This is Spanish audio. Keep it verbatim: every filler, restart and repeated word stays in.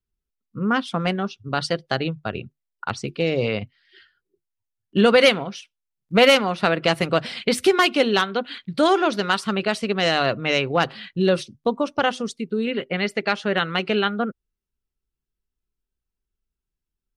más o menos va a ser tarín parín. Así que lo veremos. Veremos a ver qué hacen con... Es que Michael Landon, todos los demás a mí casi que me da, me da igual. Los pocos para sustituir, en este caso eran Michael Landon